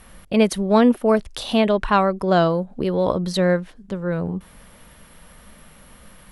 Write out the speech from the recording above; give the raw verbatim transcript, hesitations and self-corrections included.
In its one-fourth candle power glow, we will observe the room.